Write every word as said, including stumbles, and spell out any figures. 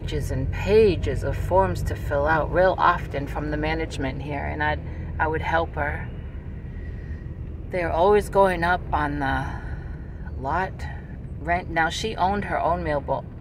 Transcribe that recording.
pages and pages of forms to fill out real often from the management here, and I'd, I would help her. They're always going up on the lot rent. Now, she owned her own mailbox